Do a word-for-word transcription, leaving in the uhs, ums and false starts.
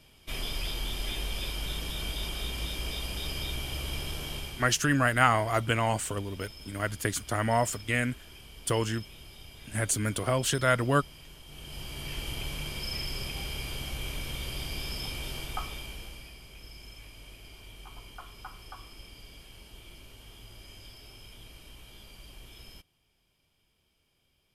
My stream right now, I've been off for a little bit. You know, I had to take some time off. Again, told you, had some mental health shit I had to work.